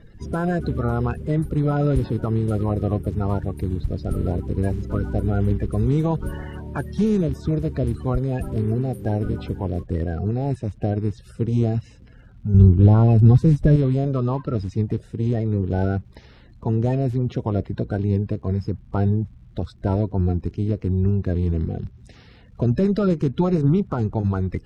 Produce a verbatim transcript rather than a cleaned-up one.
Hispana de tu programa En Privado. Yo soy tu amigo Eduardo López Navarro, qué gusto saludarte, gracias por estar nuevamente conmigo aquí en el sur de California en una tarde chocolatera, una de esas tardes frías, nubladas, no sé si está lloviendo o no, pero se siente fría y nublada, con ganas de un chocolatito caliente con ese pan tostado con mantequilla que nunca viene mal. Contento de que tú eres mi pan con mantequilla.